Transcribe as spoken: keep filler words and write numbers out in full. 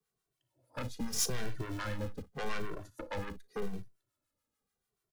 What you said reminded the boy of the old king.